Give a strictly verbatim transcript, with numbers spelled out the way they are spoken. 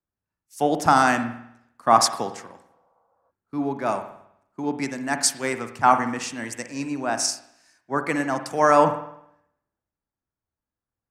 Full-time, cross-cultural. Who will go? Who will be the next wave of Calvary missionaries? The Amy West, working in El Toro,